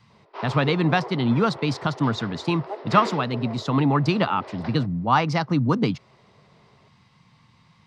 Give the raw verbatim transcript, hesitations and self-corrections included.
That's why they've invested in a U S-based customer service team. It's also why they give you so many more data options, because why exactly would they?